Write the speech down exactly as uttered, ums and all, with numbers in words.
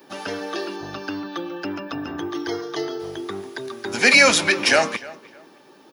The video's a bit jumpy.